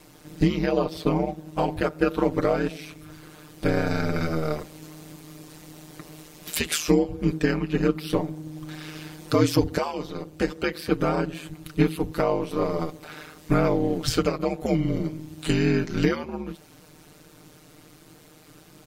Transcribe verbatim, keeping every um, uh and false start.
em relação ao que a Petrobras é, fixou em termos de redução. Então isso causa perplexidades, isso causa, né, o cidadão comum que leu no